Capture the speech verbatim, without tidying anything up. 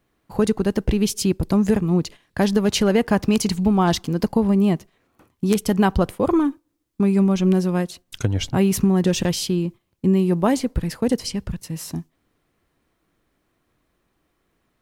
в ходе куда-то привести, потом вернуть, каждого человека отметить в бумажке, но такого нет. Есть одна платформа, мы ее можем называть, конечно, АИС «Молодежь России», и на ее базе происходят все процессы.